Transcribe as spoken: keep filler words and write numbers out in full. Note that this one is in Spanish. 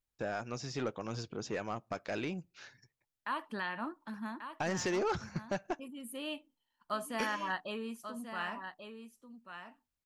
O sea, no sé si lo conoces, pero se llama Pacali. Ah, claro, ajá. Ah, Ah, ¿en serio? claro, ajá. Sí, sí, sí. O sea, he visto O un par. sea, he visto un par.